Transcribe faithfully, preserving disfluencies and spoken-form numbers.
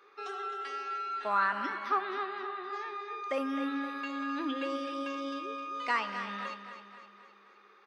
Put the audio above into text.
Quán thông tinh ly cảnh